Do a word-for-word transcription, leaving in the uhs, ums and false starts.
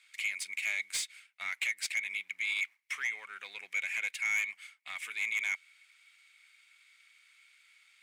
cans and kegs. Uh, kegs kind of need to be pre-ordered a little bit ahead of time uh, for the Indianapolis.